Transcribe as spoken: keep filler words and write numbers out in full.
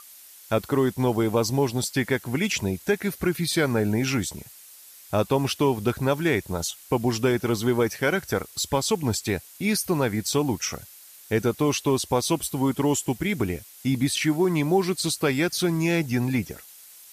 Откроет новые возможности как в личной, так и в профессиональной жизни. О том, что вдохновляет нас, побуждает развивать характер, способности и становиться лучше. Это то, что способствует росту прибыли и без чего не может состояться ни один лидер.